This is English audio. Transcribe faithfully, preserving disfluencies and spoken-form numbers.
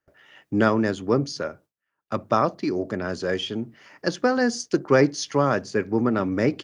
known as WIMSA, about the organization as well as the great strides that women are making